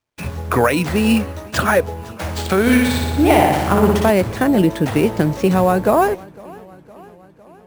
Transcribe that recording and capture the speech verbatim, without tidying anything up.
gravy type food? Yeah, I will try it tiny little bit and see how I go.